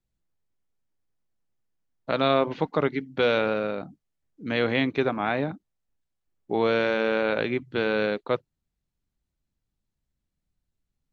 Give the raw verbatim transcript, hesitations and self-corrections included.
انا بفكر اجيب آه، مايوهين كده معايا، واجيب آه، قط